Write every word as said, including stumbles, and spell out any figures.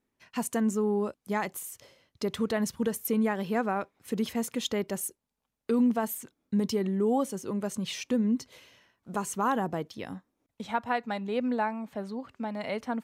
Hast dann so, ja, als der Tod deines Bruders zehn Jahre her war, für dich festgestellt, dass irgendwas mit dir los ist, irgendwas nicht stimmt. Was war da bei dir? Ich habe halt mein Leben lang versucht, meine Eltern